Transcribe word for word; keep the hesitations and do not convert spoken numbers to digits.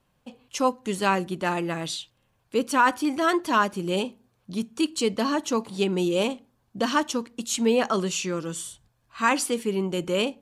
çok güzel giderler ve tatilden tatile gittikçe daha çok yemeye, daha çok içmeye alışıyoruz. Her seferinde de